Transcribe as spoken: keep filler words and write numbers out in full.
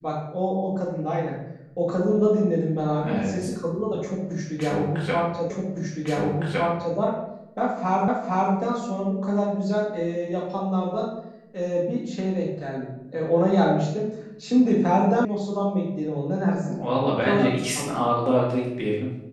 Bak o o kadın da aynen. O kadını da dinledim ben abi. Evet. Sesi kadına da çok güçlü geldi. Çok Bu güzel. parça çok güçlü geldi. Çok Bu güzel. parçada ben Ferdi, Ferdi'den sonra bu kadar güzel e, yapanlardan e, bir şeye denk geldim. E, ona gelmiştim. Şimdi Ferdi'den Mosso'dan bekleyelim onu. Ne dersin? Valla bence Sonra ikisini ardı ardına gitmeyelim.